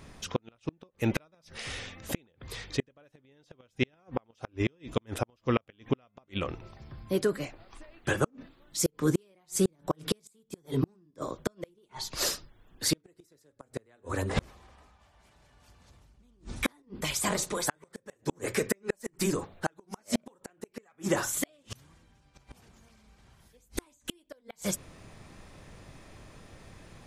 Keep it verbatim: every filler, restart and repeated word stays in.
con el asunto entradas, cine. Si te parece bien, Sebastián, vamos al lío y comenzamos con la película Babylon. ¿Y tú qué? ¿Perdón? Si pudieras ir a cualquier sitio del mundo, ¿dónde irías? Siempre quise ser parte de algo grande. Me encanta esa respuesta. Algo que perdure, que tenga sentido. Algo más importante que la vida. Sí. Está escrito en las estrellas.